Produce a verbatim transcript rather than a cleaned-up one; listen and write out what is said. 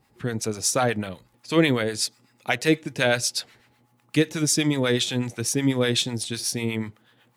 Prince as a side note. So anyways, I take the test, get to the simulations. The simulations just seem